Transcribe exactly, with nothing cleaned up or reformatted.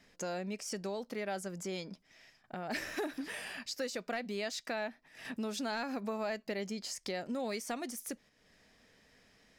Миксидол три раза в день. Что еще? Пробежка нужна, бывает, периодически. Ну, и самодисциплина.